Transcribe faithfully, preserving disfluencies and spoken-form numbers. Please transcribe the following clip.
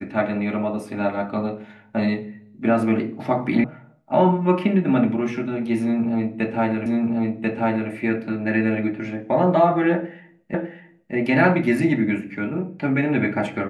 İtalya'nın Yarımadası'yla alakalı hani biraz böyle ufak bir il- ama bir bakayım dedim hani broşürde gezinin hani detayları, gezinin hani detayları, fiyatı, nerelere götürecek falan daha böyle e, genel bir gezi gibi gözüküyordu. Tabii benim de birkaç görmek